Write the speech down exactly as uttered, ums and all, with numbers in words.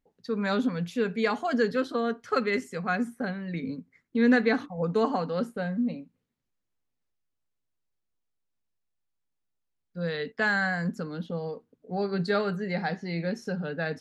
就没有什么去的必要，或者就说特别喜欢森林，因为那边好多好多森林。对，但怎么说，我我觉得我自己还是一个适合在